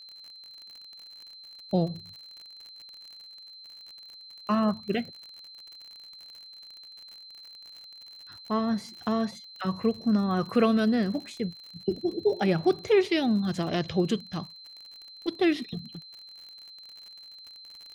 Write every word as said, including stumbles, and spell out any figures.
어. 아, 그래? 아, 시, 아, 시, 아, 그렇구나. 아, 그러면은 혹시 호, 호, 아, 야, 호텔 수영 하자. 야, 더 좋다. 호텔 수영.